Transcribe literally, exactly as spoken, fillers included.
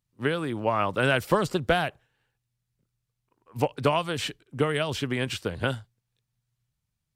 Really wild. And at first at bat, Darvish Gurriel should be interesting, huh?